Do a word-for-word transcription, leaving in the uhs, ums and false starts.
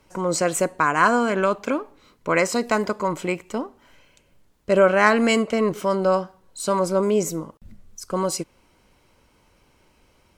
como un ser separado del otro, por eso hay tanto conflicto, pero realmente en el fondo somos lo mismo. Es como si